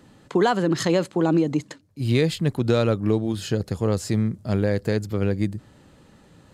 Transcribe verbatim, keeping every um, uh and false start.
פעולה, וזה מחייב פעולה מיידית. יש נקודה על הגלובוס שאת יכולה לשים עליה את האצבע ולהגיד,